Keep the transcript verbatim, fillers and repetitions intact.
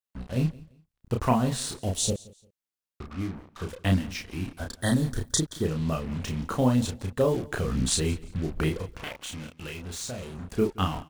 the price of unit of energy at any particular moment in coins of the gold currency will be approximately the same throughout